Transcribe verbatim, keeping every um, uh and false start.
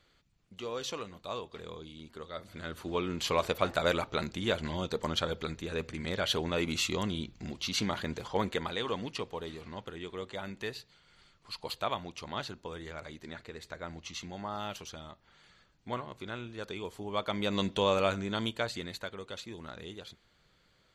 Yo eso lo he notado, creo, y creo que al final el fútbol solo hace falta ver las plantillas, ¿no? Te pones a ver plantillas de primera, segunda división y muchísima gente joven, que me alegro mucho por ellos, ¿no? Pero yo creo que antes pues costaba mucho más el poder llegar ahí, tenías que destacar muchísimo más, o sea... Bueno, al final, ya te digo, el fútbol va cambiando en todas las dinámicas y en esta creo que ha sido una de ellas.